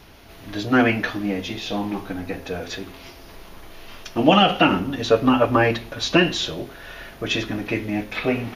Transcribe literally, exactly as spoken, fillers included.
There's no ink on the edges, so I'm not going to get dirty. And what I've done is I've, I've made a stencil which is going to give me a clean